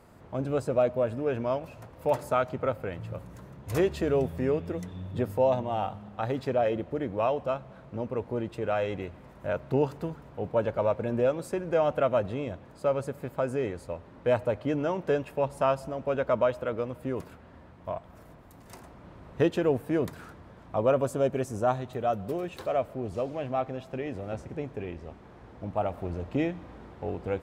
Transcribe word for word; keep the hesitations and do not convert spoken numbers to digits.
onde você vai com as duas mãos forçar aqui para frente, ó. Retirou o filtro de forma a retirar ele por igual, tá? Não procure tirar ele é, torto ou pode acabar prendendo. Se ele der uma travadinha, só você fazer isso, ó. Aperta aqui, não tente forçar, senão pode acabar estragando o filtro, ó. Retirou o filtro, agora você vai precisar retirar dois parafusos. Algumas máquinas três, ó, nessa aqui tem três, ó. Um parafuso aqui, outro aqui.